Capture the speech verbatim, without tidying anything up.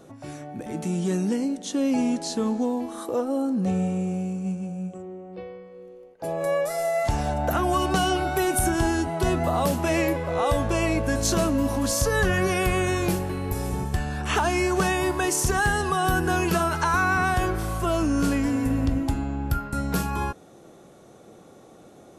每滴眼泪追着我和你。当我们彼此对宝贝宝贝的称呼适应，还以为没什么能让爱分离。